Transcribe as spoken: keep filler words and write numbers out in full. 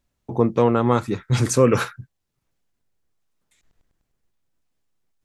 con toda una mafia, él solo.